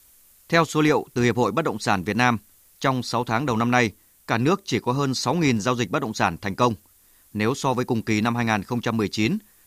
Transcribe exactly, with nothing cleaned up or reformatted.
Theo số liệu từ Hiệp hội Bất động sản Việt Nam, trong sáu tháng đầu năm nay, cả nước chỉ có hơn sáu nghìn giao dịch bất động sản thành công. Nếu so với cùng kỳ năm hai nghìn không trăm mười chín,